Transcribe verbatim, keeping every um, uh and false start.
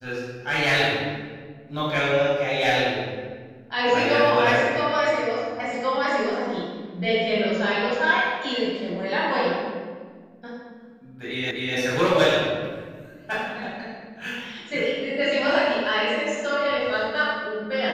Entonces, hay algo. No cabe duda que hay algo Así allá como, afuera. así como decimos, así como decimos aquí, de que los hay, los hay, y de que vuelan, vuelan. De- y, de, y de seguro vuelan. Sí, de- decimos aquí, a esta historia le falta un pedacito.